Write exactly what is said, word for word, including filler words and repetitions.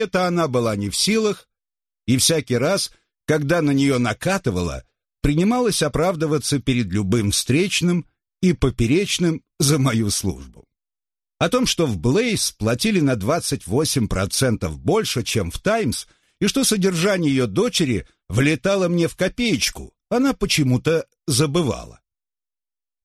это она была не в силах, и всякий раз, когда на нее накатывало, принималась оправдываться перед любым встречным и поперечным за мою службу. О том, что в «Блейз» платили на двадцать восемь процентов больше, чем в «Таймс», и что содержание ее дочери влетало мне в копеечку, она почему-то забывала.